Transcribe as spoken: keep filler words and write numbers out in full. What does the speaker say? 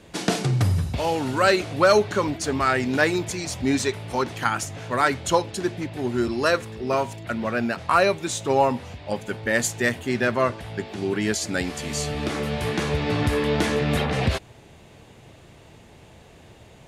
All right, welcome to my nineties music podcast, where I talk to the people who lived, loved, and were in the eye of the storm of the best decade ever, the glorious nineties.